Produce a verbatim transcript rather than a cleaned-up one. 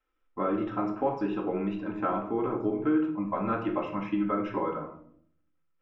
Weil die Transportsicherung nicht entfernt wurde, rumpelt und wandert die Waschmaschine beim Schleudern.